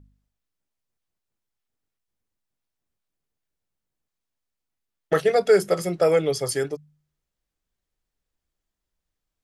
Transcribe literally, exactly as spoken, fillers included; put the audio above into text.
Imagínate estar sentado en los asientos